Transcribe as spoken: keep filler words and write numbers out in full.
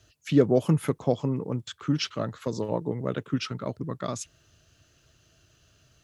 vier Wochen für Kochen und Kühlschrankversorgung, weil der Kühlschrank auch über Gas